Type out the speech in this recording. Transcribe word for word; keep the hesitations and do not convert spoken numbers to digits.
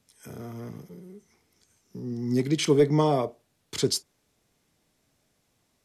někdy člověk má představu,